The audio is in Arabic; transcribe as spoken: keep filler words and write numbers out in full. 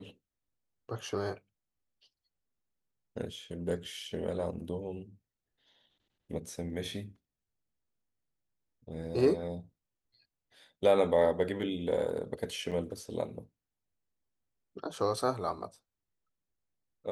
باك شمال. ماشي، الباك الشمال عندهم ما تسمشي. ايه. آه... لا أنا ب- بجيب الباكات الشمال بس اللي عندهم. ماشي، هو سهل عامة.